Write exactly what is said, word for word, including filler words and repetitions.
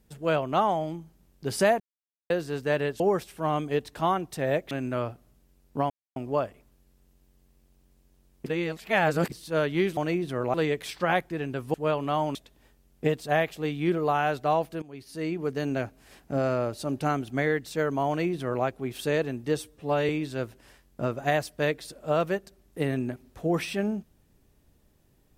is well known. The sad thing is, is that it's forced from its context in the wrong way. These guys uh, used on these are likely extracted and divorced, well known. It's actually utilized often, we see, within the uh, sometimes marriage ceremonies, or like we've said, in displays of, of aspects of it in portion.